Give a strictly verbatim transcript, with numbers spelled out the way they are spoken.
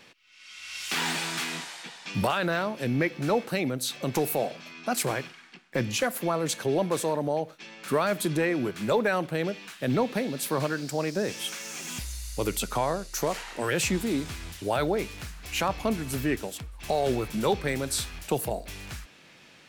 Buy now and make no payments until fall. That's right. At Jeff Weiler's Columbus Auto Mall, drive today with no down payment and no payments for one hundred twenty days. Whether it's a car, truck, or S U V, why wait? Shop hundreds of vehicles, all with no payments till fall.